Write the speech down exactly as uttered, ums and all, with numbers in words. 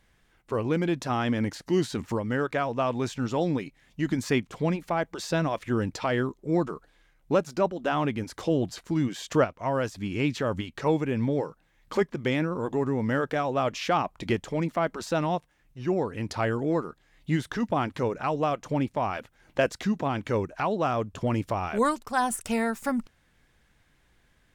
For a limited time and exclusive for America Out Loud listeners only, you can save twenty-five percent off your entire order. Let's double down against colds, flus, strep, R S V, H R V, COVID, and more. Click the banner or go to America Out Loud Shop to get twenty-five percent off your entire order. Use coupon code out loud twenty-five. That's coupon code out loud twenty-five. World-class care from...